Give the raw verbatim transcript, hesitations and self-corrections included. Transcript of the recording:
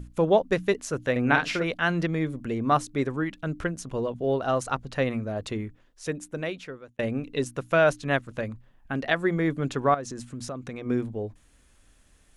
For what befits a thing naturally and immovably must be the root and principle of all else appertaining thereto, since the nature of a thing is the first in everything, and every movement arises from something immovable.